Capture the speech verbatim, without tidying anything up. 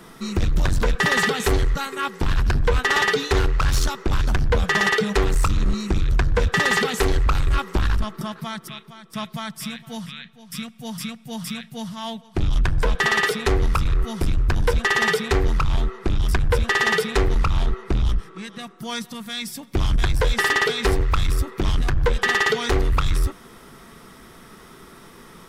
E depois, depois vai sentar na vara. A novinha tá chapada, vai bater uma siririca. Depois vai sentar na vara. Sapatinho por, tinho por, tinho por, tinho por rau. Sapatinho por, tinho por, tinho por, tinho por, tinho por rau. Tinho por, tinho por rau. E depois tu vem suplar, vem, vem, vem, vem suplar. E depois tu vem suplar.